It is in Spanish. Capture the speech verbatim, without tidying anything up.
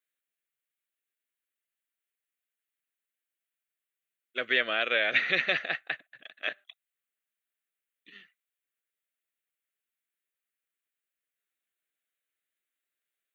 La pijamada real.